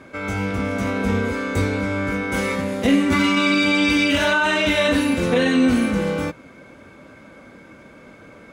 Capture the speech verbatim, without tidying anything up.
Indeed I intend